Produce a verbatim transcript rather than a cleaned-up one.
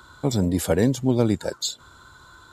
en diferents modalitats.